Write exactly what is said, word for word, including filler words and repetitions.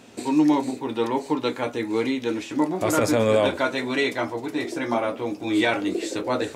Nu mă bucur de locuri, de categorii, de nu știu, mă bucur atât de categorie că am făcut extrem maraton cu un iarnic și se poate